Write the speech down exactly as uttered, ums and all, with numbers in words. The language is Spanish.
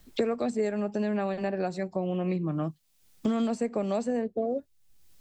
Yo lo considero no tener una buena relación con uno mismo, ¿no? Uno no se conoce del todo